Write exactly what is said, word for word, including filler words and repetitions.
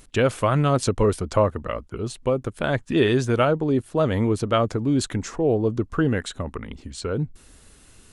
Jeff, I'm not supposed to talk about this, but the fact is that I believe Fleming was about to lose control of the premix company, he said.